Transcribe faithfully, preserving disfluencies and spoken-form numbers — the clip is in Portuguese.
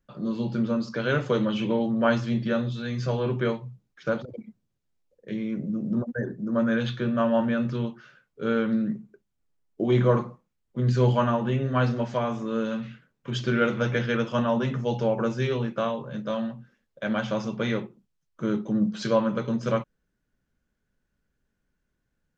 nos últimos anos de carreira foi, mas jogou mais de vinte anos em solo europeu, percebes? E de, de mane- de maneiras que normalmente hum, o Igor conheceu o Ronaldinho, mais uma fase posterior da carreira de Ronaldinho, que voltou ao Brasil e tal, então é mais fácil para ele, que, como possivelmente acontecerá